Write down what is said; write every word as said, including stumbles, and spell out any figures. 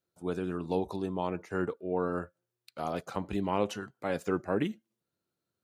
whether they're locally monitored or uh, like company monitored by a third party?